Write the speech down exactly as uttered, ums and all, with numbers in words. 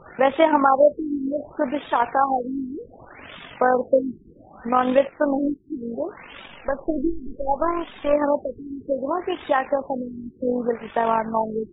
वैसे हमारे तो खुद शाकाहारी हैं, पर कोई नॉनवेज तो नहीं खाएंगे, बस फिर भी बतावा कि हमें पता नहीं चलेगा कि क्या क्या सामान सही मिलता है वहाँ नॉनवेज।